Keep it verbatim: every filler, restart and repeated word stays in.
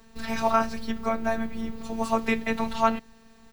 ใครเขาอ่านสคริปต์ก่อนได้ไหมพี่เพราะว่าเขาติดไอ้ตรงท่อน